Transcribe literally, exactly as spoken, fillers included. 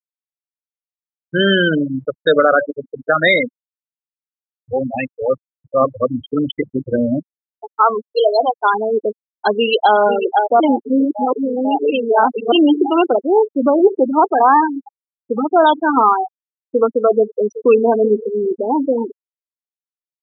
हम्म सबसे बड़ा राज्य तो तुर्का में। ओ माय गॉड, तो आप बहुत मुश्किल मुश्किल पूछ रहे हैं। हाँ मुश्किल लगा था खाना ही तो अभी अ, सुबह सुबह पढ़ा सुबह पढ़ा था। हाँ सुबह सुबह जब स्कूल में हमें मीटिंग मिलता है तो